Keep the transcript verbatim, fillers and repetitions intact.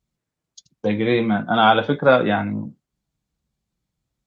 ذا جراي مان، انا على فكره يعني